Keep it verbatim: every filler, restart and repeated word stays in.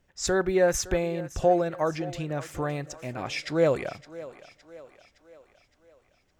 Serbia, Spain, Poland, Argentina, France, and Australia.